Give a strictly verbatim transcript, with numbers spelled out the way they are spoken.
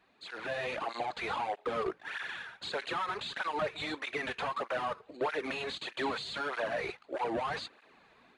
survey a multi-hull boat. So John, I'm just going to let you begin to talk about what it means to do a survey, or why